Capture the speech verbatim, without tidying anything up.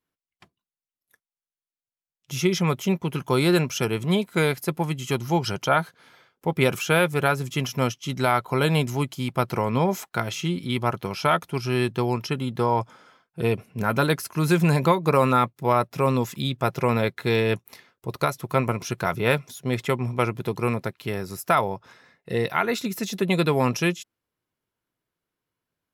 W dzisiejszym odcinku tylko jeden przerywnik. Chcę powiedzieć o dwóch rzeczach. Po pierwsze, wyrazy wdzięczności dla kolejnej dwójki patronów, Kasi i Bartosza, którzy dołączyli do y, nadal ekskluzywnego grona patronów i patronek y, podcastu Kanban przy kawie. W sumie chciałbym chyba, żeby to grono takie zostało. Y, ale jeśli chcecie do niego dołączyć,